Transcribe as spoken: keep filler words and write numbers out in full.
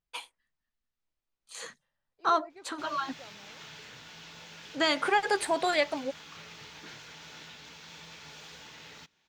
이거 아, 되게 잠깐만. 부담되지 않아요? 네, 그래도 저도 약간 뭐,